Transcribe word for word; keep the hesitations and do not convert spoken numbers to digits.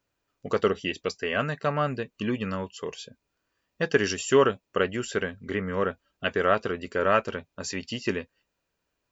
у которых есть постоянная команда и люди на аутсорсе. Это режиссеры, продюсеры, гримеры, операторы, декораторы, осветители